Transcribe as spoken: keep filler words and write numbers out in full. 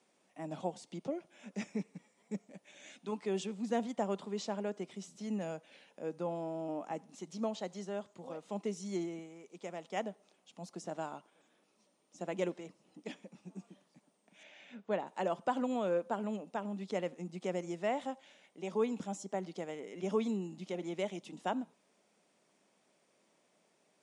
and horse people. Donc, euh, je vous invite à retrouver Charlotte et Christine euh, dans, à, c'est dimanche à dix heures pour euh, Fantaisie et, et Cavalcade. Je pense que ça va, ça va galoper. Voilà. Alors, parlons, euh, parlons, parlons du, du Cavalier Vert. L'héroïne principale du Cavalier, l'héroïne du Cavalier Vert est une femme.